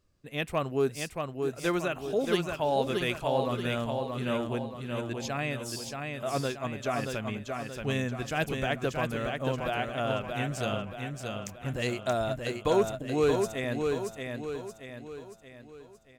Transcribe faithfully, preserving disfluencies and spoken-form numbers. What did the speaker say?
Antwan Woods, Antwan Woods. There was that holding call that they called on them. You know, when you know the Giants, the Giants on the on the Giants. I mean, when the Giants were backed up on their own back end zone, end zone, and they both Woods and Woods and